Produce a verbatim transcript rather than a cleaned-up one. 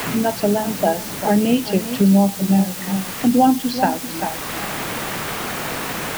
Natalantas are native to North America and one to South.